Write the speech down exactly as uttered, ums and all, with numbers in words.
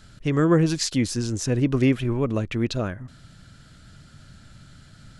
He murmured his excuses and said he believed he would like to retire.